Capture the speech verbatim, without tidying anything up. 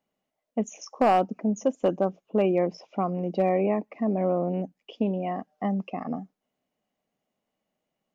Its squad consisted of players from Nigeria, Cameroon, Kenya and Ghana.